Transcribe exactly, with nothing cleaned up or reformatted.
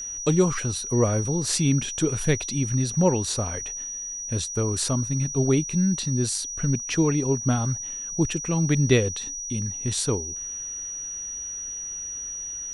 Alyosha's arrival seemed to affect even his moral side, as though something had awakened in this prematurely old man which had long been dead in his soul.